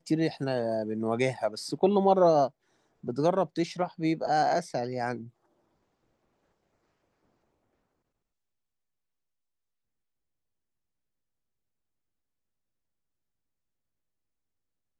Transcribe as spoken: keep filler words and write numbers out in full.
كتير احنا بنواجهها، بس كل مرة بتجرب تشرح بيبقى اسهل يعني.